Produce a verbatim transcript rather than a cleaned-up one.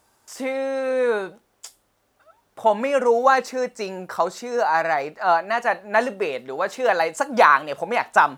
ชื่อผมไม่รู้ว่าชื่อจริงเขาชื่ออะไรเอ่อน่าจะนฤเบศหรือว่าชื่ออะไรสักอย่างเนี่ยผมไม่อยากจ